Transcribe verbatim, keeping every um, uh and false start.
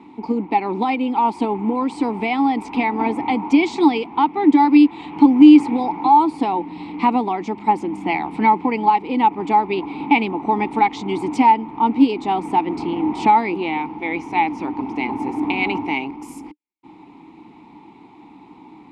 include better lighting, also more surveillance cameras. Additionally, Upper Darby Police will also have a larger presence there. For now, reporting live in Upper Darby, Annie McCormick for Action News at ten on P H L seventeen. Shari. Yeah, very sad circumstances. Annie, thanks.